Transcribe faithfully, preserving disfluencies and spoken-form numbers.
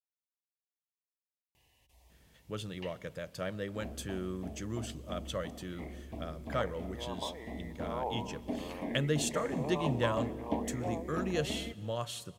It wasn't Iraq at that time. They went to Jerusalem, I'm sorry, to uh, Cairo, which is in uh, Egypt. And they started digging down to the earliest mosques that